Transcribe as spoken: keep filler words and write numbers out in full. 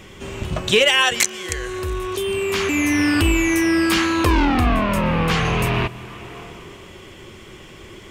Get out of here!